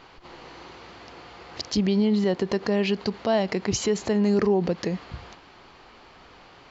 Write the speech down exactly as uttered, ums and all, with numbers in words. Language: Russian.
тебе нельзя ты такая же тупая как и все остальные роботы